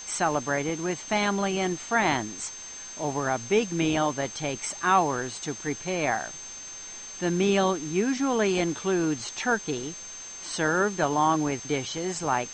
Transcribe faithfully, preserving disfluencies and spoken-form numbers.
celebrated with family and friends over a big meal that takes hours to prepare. The meal usually includes turkey, served along with dishes like